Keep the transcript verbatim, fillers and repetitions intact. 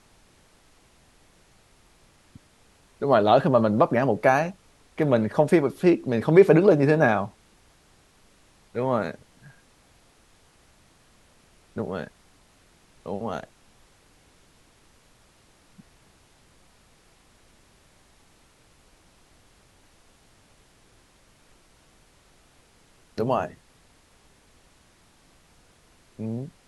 Đúng rồi, lỡ khi mà mình vấp ngã một cái cái mình không biết biết mình không biết phải đứng lên như thế nào. Đúng rồi. Đúng rồi. Đúng rồi. Đúng rồi. Ừ.